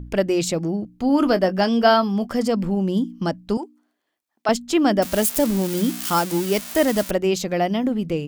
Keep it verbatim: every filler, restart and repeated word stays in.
ಪ್ರದೇಶವು ಪೂರ್ವದ ಗಂಗಾ ಮುಖಜಭೂಮಿ ಮತ್ತು ಪಶ್ಚಿಮದ ಪ್ರಸ್ಥಭೂಮಿ ಹಾಗೂ ಎತ್ತರದ ಪ್ರದೇಶಗಳ ನಡುವಿದೆ.